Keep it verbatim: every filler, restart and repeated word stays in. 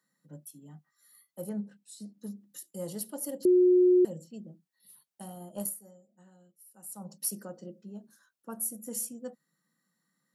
empatia, havendo, às vezes pode ser a pessoa de vida. Uh, essa uh, ação de psicoterapia pode ser exercida